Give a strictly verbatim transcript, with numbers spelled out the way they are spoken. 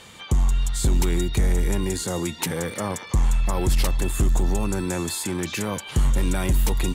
So we getting is how we get up. I was trapping through Corona, never seen a drop. And I ain't fucking